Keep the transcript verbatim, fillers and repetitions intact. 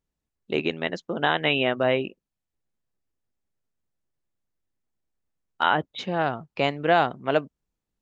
लेकिन मैंने सुना नहीं है भाई। अच्छा, कैनबरा मतलब